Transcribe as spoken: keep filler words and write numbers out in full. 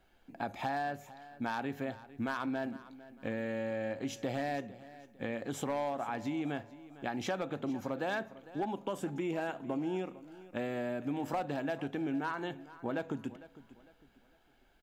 أبحاث، معرفة، معمل، اه اجتهاد، اه إصرار، عزيمة، يعني شبكة المفردات ومتصل بها ضمير اه بمفردها لا تتم المعنى ولكن تتم